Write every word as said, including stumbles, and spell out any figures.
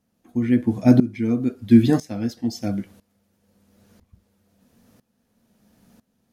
Projet pour AdoJob devient sa responsable.